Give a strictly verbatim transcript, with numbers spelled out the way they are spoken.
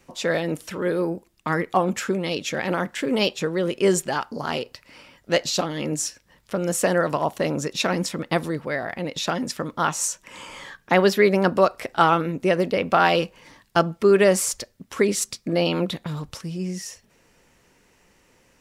culture and through our own true nature. And our true nature really is that light that shines from the center of all things. It shines from everywhere, and it shines from us. I was reading a book um, the other day by a Buddhist priest named, oh, please,